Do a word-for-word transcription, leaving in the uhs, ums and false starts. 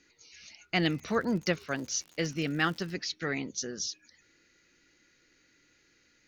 An important difference is the amount of experiences.